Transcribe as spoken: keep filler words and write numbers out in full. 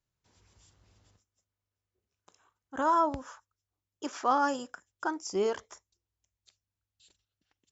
рауф и фаик концерт